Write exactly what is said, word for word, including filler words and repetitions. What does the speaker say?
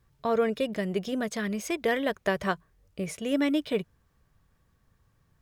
और उनके गंदगी मचाने से डर लगता था, इसलिए मैंने खिड़